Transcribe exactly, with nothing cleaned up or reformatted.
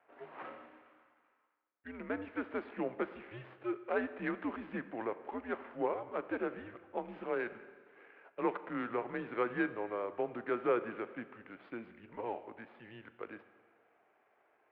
Une manifestation pacifiste a été autorisée pour la première fois à Tel Aviv, en Israël. Alors que l'armée israélienne dans la bande de Gaza a déjà fait plus de seize mille morts des civils palestiniens.